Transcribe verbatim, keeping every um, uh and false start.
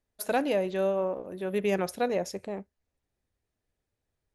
Australia y yo, yo vivía en Australia, así que...